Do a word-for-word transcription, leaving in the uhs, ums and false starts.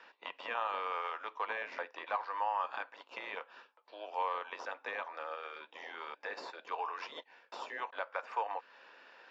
eh bien, euh, le collège a été largement impliqué pour euh, les internes euh, du euh, D E S d'urologie sur la plateforme.